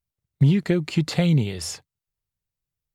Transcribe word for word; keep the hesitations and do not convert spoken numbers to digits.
Mucocutaneous.